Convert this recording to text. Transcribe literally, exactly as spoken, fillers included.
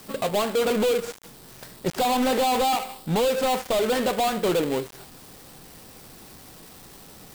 Upon total moles. इसका मामला क्या होगा, moles of solvent upon total moles.